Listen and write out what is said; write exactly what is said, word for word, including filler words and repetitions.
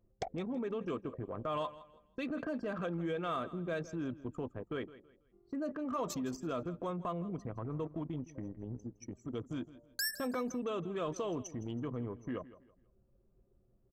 年后没多久就可以玩到了。这颗看起来很圆啊，应该是不错才对。现在更好奇的是啊，这官方目前好像都固定取名字取四个字，像刚出的独角兽取名就很有趣哦。